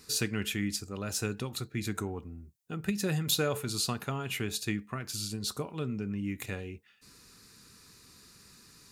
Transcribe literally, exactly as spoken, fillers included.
Signatory to the letter, Doctor Peter Gordon. And Peter himself is a psychiatrist who practices in Scotland in the U K.